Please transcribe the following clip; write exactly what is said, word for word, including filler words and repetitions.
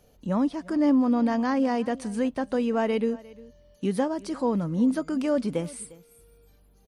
よんひゃくねんもの長い間続いたといわれる湯沢地方の民族行事です。